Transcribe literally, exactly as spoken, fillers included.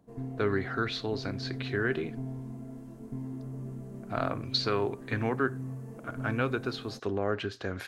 the rehearsals and security. Um, so in order, I know that this was the largest amphitheater